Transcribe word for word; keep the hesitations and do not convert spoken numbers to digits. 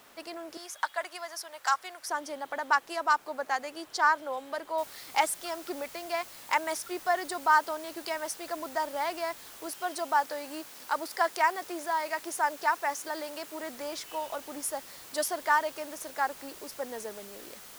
लेकिन उनकी इस अकड़ की वजह से उन्हें काफ़ी नुकसान झेलना पड़ा। बाकी अब आपको बता दें कि चार नवंबर को एसकेएम की मीटिंग है, एमएसपी पर जो बात होनी है, क्योंकि एमएसपी का मुद्दा रह गया है, उस पर जो बात होगी, अब उसका क्या नतीजा आएगा, किसान क्या फैसला लेंगे, पूरे देश को और पूरी सर, जो सरकार है केंद्र सरकार की, उस पर नज़र बनी हुई है।